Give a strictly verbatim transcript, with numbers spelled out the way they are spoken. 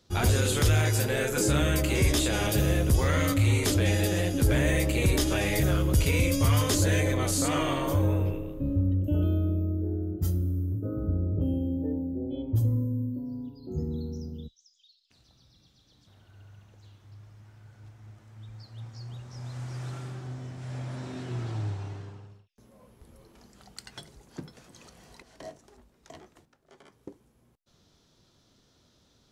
I just relax and as the sun keeps shining and the world keeps spinning and the band keeps playing, I'ma keep on singing my song.